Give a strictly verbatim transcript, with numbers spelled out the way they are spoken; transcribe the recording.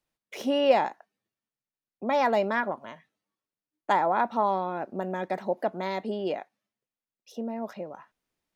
พี่อะ ไม่อะไรมากหรอกนะ แต่ว่าพอมันมากระทบกับแม่พี่อะ พี่ไม่โอเคว่ะ